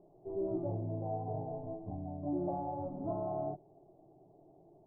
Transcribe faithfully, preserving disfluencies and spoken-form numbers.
Surrender, love, love.